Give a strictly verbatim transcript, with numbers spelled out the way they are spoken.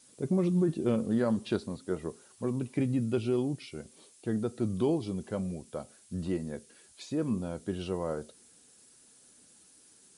Так может быть, э, я вам честно скажу, может быть, кредит даже лучше, когда ты должен кому-то денег. Всем э, переживают